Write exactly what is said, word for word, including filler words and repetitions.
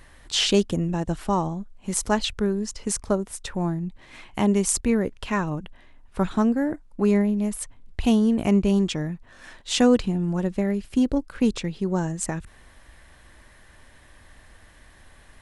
Shaken by the fall, his flesh bruised, his clothes torn, and his spirit cowed, for hunger, weariness, pain, and danger showed him what a very feeble creature he was after